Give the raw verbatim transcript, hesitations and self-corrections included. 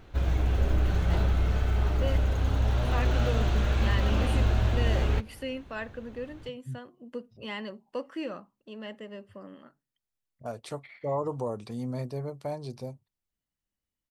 Ve farkı gördüm. Yani düşükle yükseğin farkını görünce insan bık, yani bakıyor IMDb puanına. Ya çok doğru bu arada. IMDb bence de